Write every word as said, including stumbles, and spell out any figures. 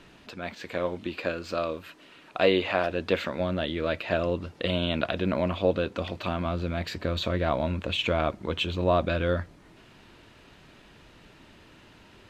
to Mexico because of I had a different one that you like held, and I didn't want to hold it the whole time I was in Mexico, so I got one with a strap, which is a lot better.